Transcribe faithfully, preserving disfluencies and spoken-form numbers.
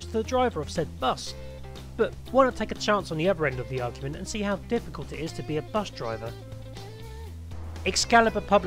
to the driver of said bus. But why not take a chance on the other end of the argument and see how difficult it is to be a bus driver? Excalibur Publishing